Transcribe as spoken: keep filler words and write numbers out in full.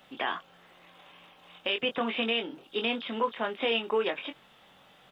에이피통신은 이는 중국 전체 인구 약 십